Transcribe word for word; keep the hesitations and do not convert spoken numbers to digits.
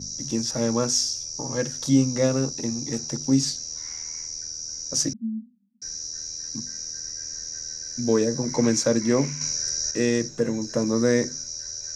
y quién sabe más. Vamos a ver quién gana en este quiz. Así voy a comenzar yo eh, preguntándote